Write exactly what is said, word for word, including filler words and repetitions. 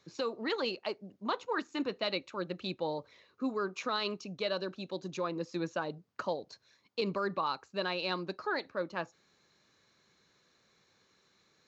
So really, I, much more sympathetic toward the people who were trying to get other people to join the suicide cult in Bird Box than I am the current protesters